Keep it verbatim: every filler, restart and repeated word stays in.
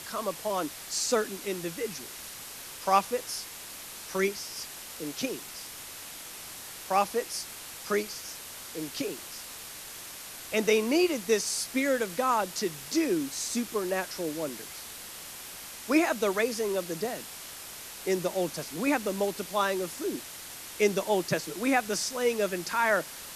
come upon certain individuals: prophets, priests, and kings. Prophets, priests, and kings. And they needed this Spirit of God to do supernatural wonders. We have the raising of the dead in the Old Testament. We have the multiplying of food in the Old Testament. We have the slaying of entire